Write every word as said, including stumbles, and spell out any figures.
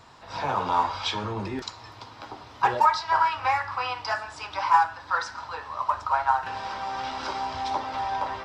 Hell no. She went home with you. Unfortunately, Mayor Queen doesn't seem to have the first clue of what's going on.